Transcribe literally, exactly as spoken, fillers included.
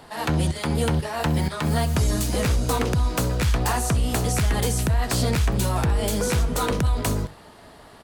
Then you got me, and I'm like, damn, damn, bum, bum. I see the satisfaction in your eyes, bum, bum, bum.